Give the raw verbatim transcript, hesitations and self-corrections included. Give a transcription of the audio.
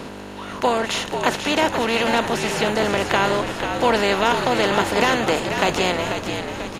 Porsche aspira a cubrir una posición del mercado por debajo del más grande, Cayenne.